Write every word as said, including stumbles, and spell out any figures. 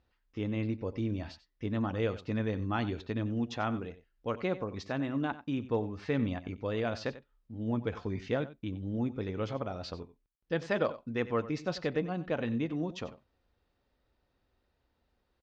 tiene lipotimias, tiene mareos, tiene desmayos, tiene mucha hambre. ¿Por qué? Porque están en una hipoglucemia y puede llegar a ser muy perjudicial y muy peligrosa para la salud. Tercero, deportistas que tengan que rendir mucho.